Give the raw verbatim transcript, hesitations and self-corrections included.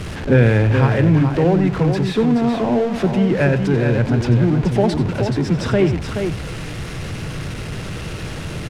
Øh, har alle mulige dårlige konnotationer, og fordi at, øh, at man tager livet på forskud. Altså det er sådan tre